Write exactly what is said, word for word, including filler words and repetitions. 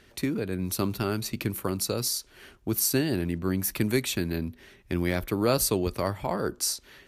to it. And sometimes he confronts us with sin and he brings conviction, and, and we have to wrestle with our hearts